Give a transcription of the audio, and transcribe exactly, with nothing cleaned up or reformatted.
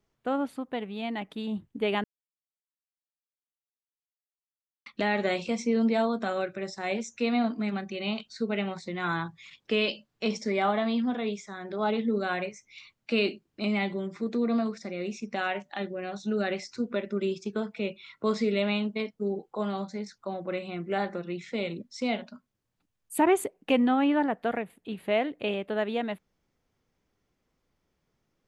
Todo súper bien aquí, llegando. La verdad es que ha sido un día agotador, pero ¿sabes qué me, me mantiene súper emocionada? Que estoy ahora mismo revisando varios lugares que en algún futuro me gustaría visitar, algunos lugares súper turísticos que posiblemente tú conoces, como por ejemplo la Torre Eiffel, ¿cierto? ¿Sabes que no he ido a la Torre Eiffel? Eh, todavía me